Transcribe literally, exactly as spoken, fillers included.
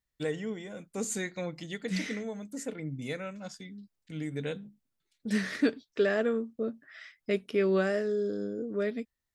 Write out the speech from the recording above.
la lluvia. Entonces, como que yo caché que en un momento se rindieron, así, literal. Claro, po. Es que igual, bueno,